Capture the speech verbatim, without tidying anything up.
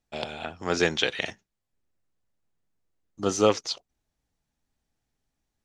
آه مازنجر يعني. بالظبط.